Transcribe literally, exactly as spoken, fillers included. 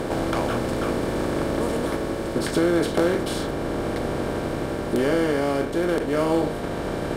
Let's do this, peeps. Yeah, I did it, y'all.